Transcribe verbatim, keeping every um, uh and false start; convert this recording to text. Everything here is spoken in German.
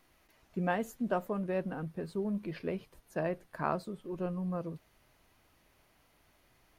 Die meisten davon werden an Person, Geschlecht, Zeit, Kasus oder Numerus